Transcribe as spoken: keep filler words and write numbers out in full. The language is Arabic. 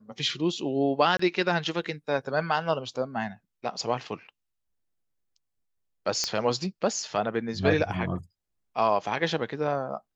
مفيش فلوس، وبعد كده هنشوفك انت تمام معانا ولا مش تمام معانا. لا صباح الفل. بس فاهم قصدي؟ بس فانا بالنسبه لي لا، فاهم حاجه. قصدي. اه، في حاجه شبه كده.